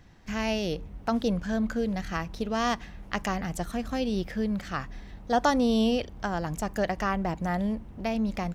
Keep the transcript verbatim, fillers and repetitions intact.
ใช่ต้องกินเพิ่มขึ้นนะคะคิดว่าอาการอาจจะค่อยๆดีขึ้นค่ะแล้วตอนนี้หลังจากเกิดอาการแบบนั้นได้มีการ